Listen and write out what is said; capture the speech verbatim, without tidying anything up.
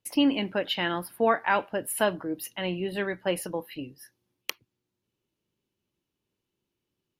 sixteen input channels, four output subgroups, and a user replaceable fuse.